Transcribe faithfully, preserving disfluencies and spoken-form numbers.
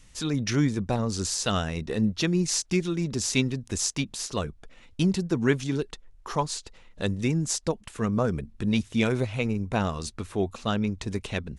Sully drew the boughs aside, and Jimmy steadily descended the steep slope, entered the rivulet, crossed, and then stopped for a moment beneath the overhanging boughs before climbing to the cabin.